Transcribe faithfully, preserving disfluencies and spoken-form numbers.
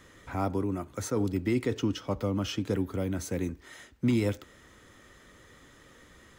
Háborúnak a szaúdi békecsúcs hatalmas siker Ukrajna szerint. Miért?